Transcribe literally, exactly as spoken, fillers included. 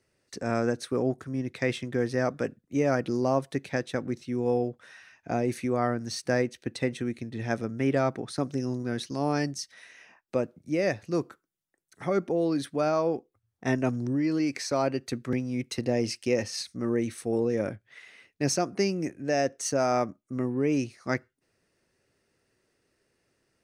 Uh, that's where all communication goes out. But yeah, I'd love to catch up with you all. Uh, if you are in the States, potentially we can do- have a meetup or something along those lines. But yeah, look, hope all is well. And I'm really excited to bring you today's guest, Marie Forleo. Now, something that uh, Marie, like